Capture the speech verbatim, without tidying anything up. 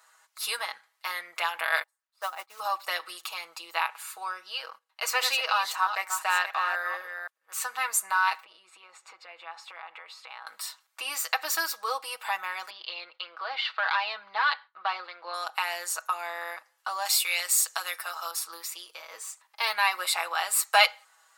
human and down to earth. So I do hope that we can do that for you, especially on topics that are sometimes not the easiest to digest or understand. These episodes will be primarily in English, for I am not bilingual as our illustrious other co-host Lucy is, and I wish I was, but